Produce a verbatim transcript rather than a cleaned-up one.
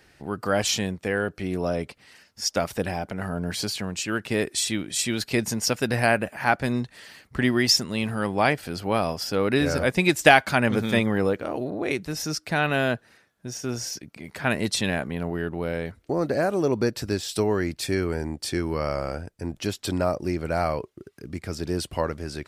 regression therapy, like stuff that happened to her and her sister when she were kid, she she was kids, and stuff that had happened pretty recently in her life as well. So it is, yeah. I think it's that kind of a mm-hmm. thing where you're like, oh wait, this is kind of this is kind of itching at me in a weird way. Well, and to add a little bit to this story too, and to uh, and just to not leave it out because it is part of his